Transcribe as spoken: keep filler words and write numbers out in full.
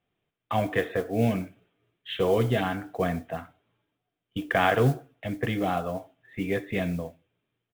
Aunque según Shou-yan cuenta, Hikaru en privado sigue siendo